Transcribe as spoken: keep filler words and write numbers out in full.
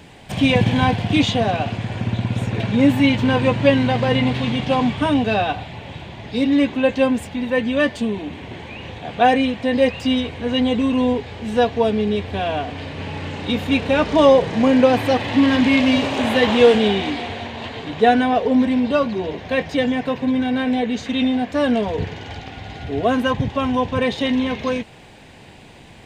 Kia tunahakikisha jinsi tunavyopenda bali ni kujitoa mhanga ili kuletea msikilizaji wetu habari tendeti na zenye duru za kuaminika. Ifikapo mwendo wa saa kumi na mbili za jioni, vijana wa umri mdogo kati ya miaka kumi na nane hadi ishirini na tano huanza kupanga operesheni ya kwa